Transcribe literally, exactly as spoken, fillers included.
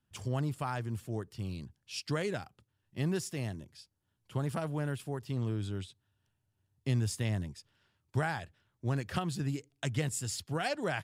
twenty-five and fourteen, straight up in the standings. twenty-five winners, fourteen losers in the standings. Brad, when it comes to the against the spread record,